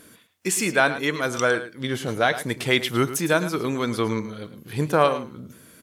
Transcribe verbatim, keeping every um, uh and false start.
ist sie dann eben, also weil, wie du schon sagst, Nick Cage wirkt sie dann so irgendwo in so einem Hinter...